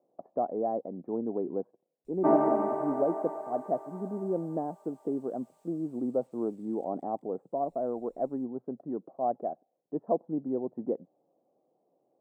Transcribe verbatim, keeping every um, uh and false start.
dot A I and join the waitlist. In addition, if you like the podcast, if you could do me a massive favor and please leave us a review on Apple or Spotify or wherever you listen to your podcast. This helps me be able to get